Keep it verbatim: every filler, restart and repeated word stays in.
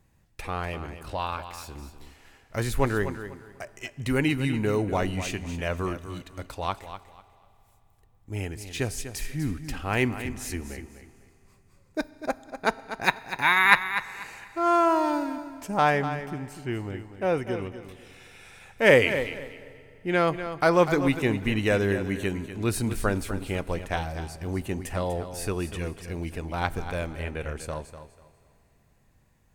time and clocks. And I was just wondering, do any of you know why you should never eat a clock? Man, it's just too time consuming. Time consuming. That was a good one. Hey, you know, I love that we can be together and we can listen to friends from camp like Taz, and we can tell silly jokes and we can laugh at them and at ourselves.